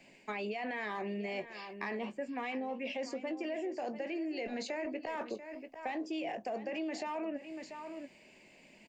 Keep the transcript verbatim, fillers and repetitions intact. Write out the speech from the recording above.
معينة، عن عن إحساس معين هو بيحسه، فأنت لازم تقدري المشاعر بتاعته، فأنت تقدري مشاعره.